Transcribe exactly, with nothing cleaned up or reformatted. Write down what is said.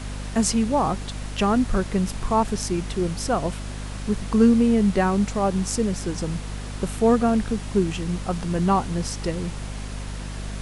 As he walked, John Perkins prophesied to himself, with gloomy and downtrodden cynicism, the foregone conclusion of the monotonous day.